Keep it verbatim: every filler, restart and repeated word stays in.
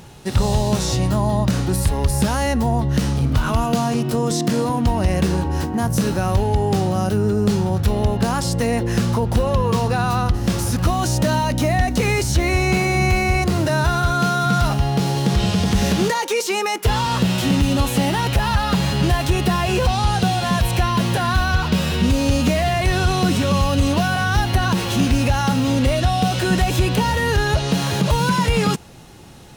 少しの嘘さえも今は愛しく思える。夏が終わる音がして心が少しだけきしんだ。抱きしめた君の背中、泣きたいほど懐かった。逃げるように笑った日々が胸の奥で光る。